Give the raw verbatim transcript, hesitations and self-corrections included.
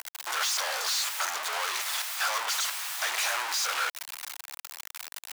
Their stalls, and the boy, hugged, I can center.